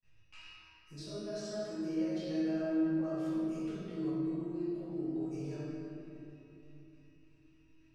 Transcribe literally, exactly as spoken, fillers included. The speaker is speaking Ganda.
Ensonda ssatu eya kiragala mu nkwafu etudde waggulu w'enkulungo eya